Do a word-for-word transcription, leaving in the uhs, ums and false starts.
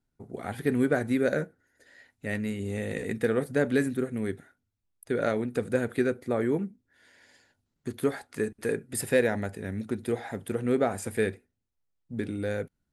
وعلى فكره نويبع دي بقى، يعني آه، انت لو رحت دهب لازم تروح نويبع. تبقى وانت في دهب كده بتطلع يوم، بتروح ت... ت... بسفاري عامه، يعني ممكن تروح بتروح نويبع سفاري بال...